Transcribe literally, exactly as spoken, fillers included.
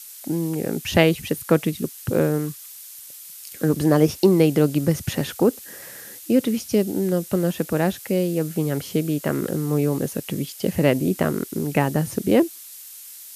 nie wiem, przejść, przeskoczyć lub, y, lub znaleźć innej drogi bez przeszkód. I oczywiście no, ponoszę porażkę i obwiniam siebie i tam mój umysł oczywiście, Freddy, tam gada sobie.